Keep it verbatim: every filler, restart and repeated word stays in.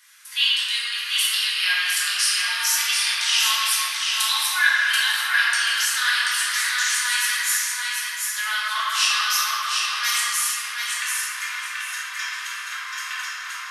Think do in this area is considerable citizen shops, offer they offer a deal sizes, sizes, sizes. There are large shops, large shops,